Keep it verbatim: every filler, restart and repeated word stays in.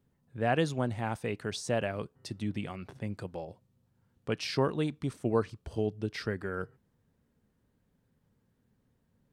That is when Halfacre set out to do the unthinkable. But shortly before he pulled the trigger,